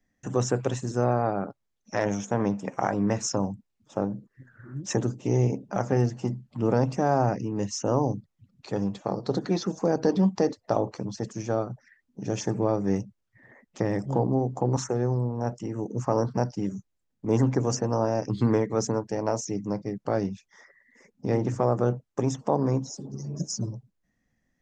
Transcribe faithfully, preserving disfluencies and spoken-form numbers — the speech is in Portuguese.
você precisa, é justamente a imersão, sabe? Sendo que acredito que durante a imersão que a gente fala, tanto que isso foi até de um TED Talk, eu não sei se tu já, já chegou a ver, que é Hum, como, como ser um nativo, um falante nativo, mesmo que você não é, mesmo que você não tenha nascido naquele país. E aí ele falava principalmente sobre isso, assim.